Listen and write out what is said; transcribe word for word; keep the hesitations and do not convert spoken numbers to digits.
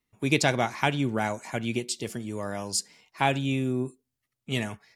We could talk about how do you route, how do you get to different U R Ls? How do you, you know,